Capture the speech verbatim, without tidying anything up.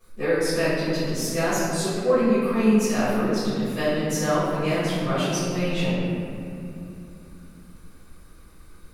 They're expected to discuss supporting Ukraine's efforts to defend itself against Russia's invasion.